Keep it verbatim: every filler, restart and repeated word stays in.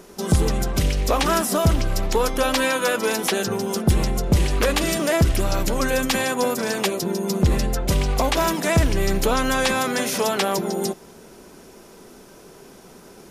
Bangasona kodwa ngeke benze lutho. Bengingedwa kule meko bengekude. Obangene ntwana yami shona ku